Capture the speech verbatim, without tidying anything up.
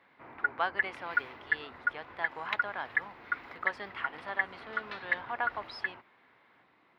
도박을 해서 내기에 이겼다고 하더라도 그것은 다른 사람이 소유물을 허락 없이